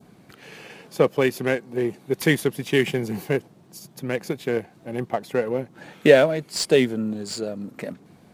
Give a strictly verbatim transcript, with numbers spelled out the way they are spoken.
So pleased to make the, the two substitutions and to make such a, an impact straight away. Yeah, I mean, Stephen is um,